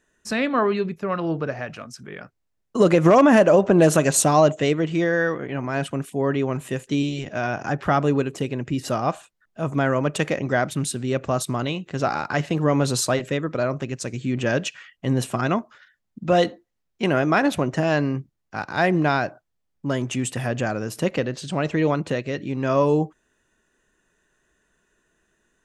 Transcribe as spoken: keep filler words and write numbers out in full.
same, or will you be throwing a little bit of hedge on Sevilla? Look, if Roma had opened as like a solid favorite here, you know, minus one forty, one fifty, uh, I probably would have taken a piece off of my Roma ticket and grabbed some Sevilla plus money, because I, I think Roma's a slight favorite, but I don't think it's like a huge edge in this final. But, you know, at minus one ten, I'm not laying juice to hedge out of this ticket. It's a twenty-three to one ticket. You know,